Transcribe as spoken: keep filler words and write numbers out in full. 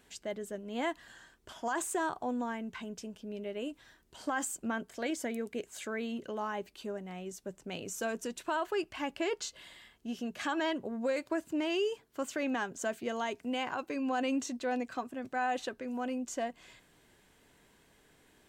That is in there, plus our online painting community, plus monthly, so you'll get three live Q and A's with me. So it's a twelve-week package. You can come in, work with me for three months. So if you're like, now I've been wanting to join the Confident Brush, I've been wanting to